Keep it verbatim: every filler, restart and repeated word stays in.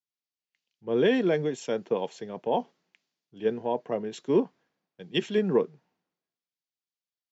Malay Language Centre of Singapore, Lianhua Primary School, and Evelyn Road.